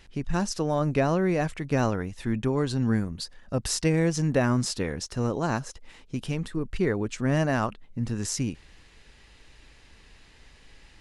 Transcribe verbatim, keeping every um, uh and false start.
He passed along gallery after gallery, through doors and rooms, upstairs and downstairs, till at last he came to a pier which ran out into the sea.